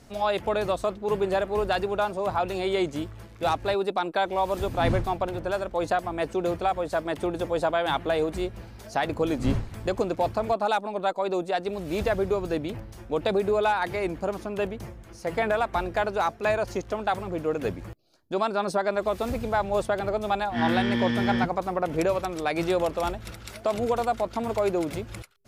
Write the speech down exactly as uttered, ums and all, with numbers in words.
मो एपटे दशरथपुर बिंझारपुर जाजीपुटान सब हाउलिंग हो जाइए जो आप्लाई होची पान कार्ड क्लब जो प्राइवेट कंपनी जो था पैसा मैच्योर्ड होता पैसा मैच्योर्ड जो पैसा पाए आप्लाई होची साइड खोली देखो प्रथम कथा आपको कहीदे आज मुझे दुईटा भिडियो देवी गोटे भिडियो है आगे इनफर्मेशन देवी सेकेंड है पान कार्ड जो आप्लाई सिस्टमटा आप भिडियो देवी जो मैंने जनस्वागत करते कि मो स्वागत करते मैंने ऑनलाइन कर भिड़ बर्तमान लगे बर्तमान तो मुझे गोटे प्रथम कहीदे